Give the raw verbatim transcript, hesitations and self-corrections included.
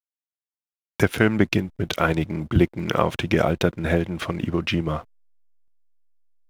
Der Film beginnt mit einigen Blicken auf die gealterten Helden von Iwo Jima.